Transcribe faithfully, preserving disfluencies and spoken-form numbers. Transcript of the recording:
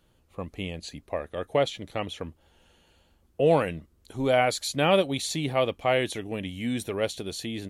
from P N C Park. Our question comes from Oren, who asks, now that we see how the Pirates are going to use the rest of the season